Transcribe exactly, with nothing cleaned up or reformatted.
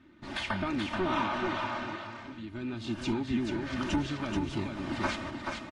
当你负比分呢是九比五，中心换中线。